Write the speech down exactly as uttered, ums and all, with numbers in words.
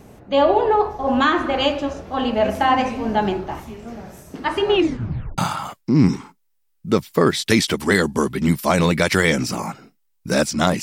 de uno o más derechos o libertades fundamentales. Asimismo. Ah, mmm. The first taste of rare bourbon you finally got your hands on. That's nice.